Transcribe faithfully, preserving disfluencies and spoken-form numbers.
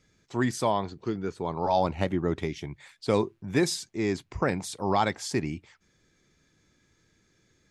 three songs, including this one, are all in heavy rotation. So this is Prince, Erotic City.